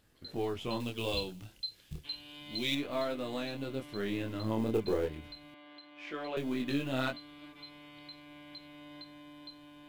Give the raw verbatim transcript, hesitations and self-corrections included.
force on the globe. We are the land of the free and the home of the brave. Surely we do not